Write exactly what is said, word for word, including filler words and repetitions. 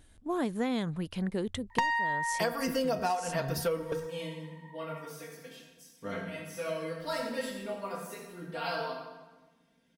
Why, then we can go together. Everything about an episode was in one of the six missions. Right. And so you're playing the mission, you don't want to sit through dialogue.